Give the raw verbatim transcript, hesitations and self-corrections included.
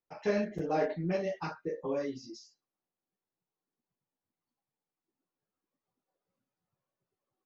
a tent like many at the Oasis.